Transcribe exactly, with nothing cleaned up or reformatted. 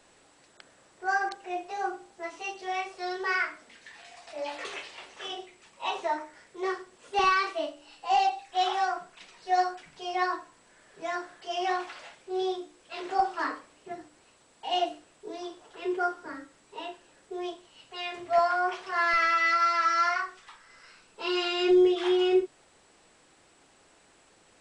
Waktu masih cuma semua. Eso no se hace. Es que yo, yo quiero, yo quiero mi empujar. Es mi empujar. Es mi empujar. Es mi